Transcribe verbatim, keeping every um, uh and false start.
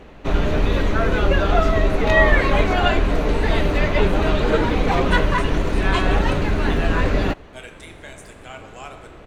At a defense that got a lot of